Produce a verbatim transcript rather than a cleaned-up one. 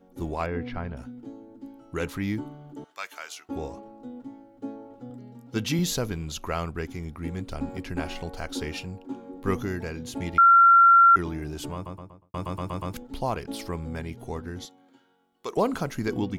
The Wire China. Read for you by Kaiser Kuo. The G seven's groundbreaking agreement on international taxation, brokered at its meeting earlier this month, plaudits from many quarters. But one country that will be